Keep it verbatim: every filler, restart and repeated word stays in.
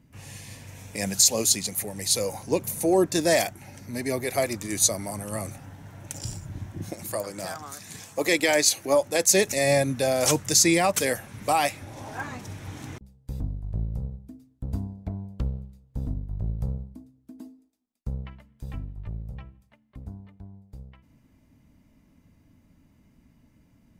and it's slow season for me. So look forward to that. Maybe I'll get Heidi to do some on her own. Probably not. Okay, guys. Well, that's it, and uh, hope to see you out there. Bye.